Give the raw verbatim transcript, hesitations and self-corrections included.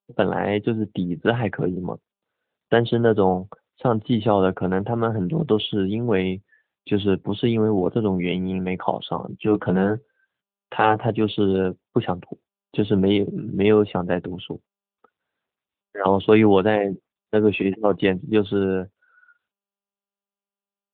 本来就是底子还可以嘛，但是那种上技校的，可能他们很多都是因为就是不是因为我这种原因没考上，就可能他他就是不想读，就是没有没有想再读书，然后所以我在那个学校简直就是